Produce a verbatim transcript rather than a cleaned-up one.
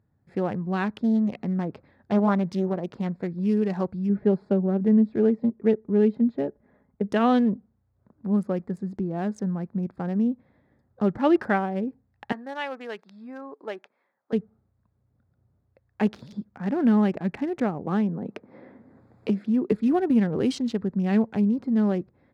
feel I'm lacking, and like I want to do what I can for you to help you feel so loved in this relation relationship. If Dallin was like, this is B S, and like made fun of me, I would probably cry, and then I would be like, you like like I I don't know, like I kind of draw a line, like if you if you want to be in a relationship with me, I I need to know like